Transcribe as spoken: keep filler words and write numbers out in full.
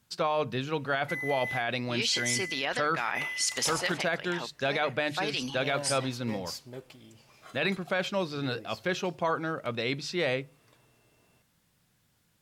install digital graphic wall padding, windscreen, you should see the other turf, guy turf protectors, dugout benches, dugout cubbies, and more. Smoky. Netting Professionals is an official partner of the A B C A.